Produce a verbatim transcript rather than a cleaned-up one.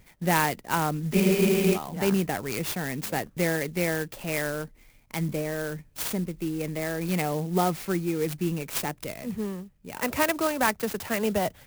that um, they well, yeah. they need that reassurance that their their care and their sympathy and their, you know, love for you is being accepted. Mm-hmm. Yeah. And kind of going back just a tiny bit,